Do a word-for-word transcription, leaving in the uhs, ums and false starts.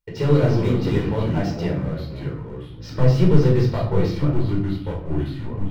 Хотел разбить телефон о стену. Спасибо за беспокойство.